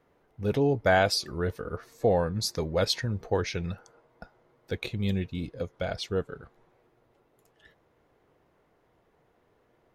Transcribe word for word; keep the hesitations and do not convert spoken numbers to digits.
Little Bass River forms the western portion the community of Bass River.